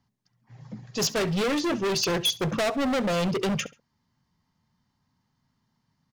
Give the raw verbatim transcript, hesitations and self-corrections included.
Despite years of research, the problem remained intractable.